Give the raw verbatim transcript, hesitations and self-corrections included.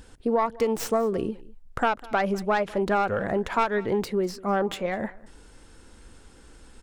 He walked in slowly, propped by his wife and daughter, and tottered into his armchair.